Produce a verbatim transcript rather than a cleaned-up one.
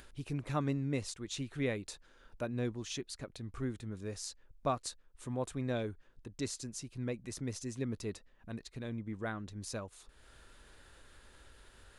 He can come in mist which he create. That noble ship's captain proved him of this, but, from what we know, the distance he can make this mist is limited, and it can only be round himself.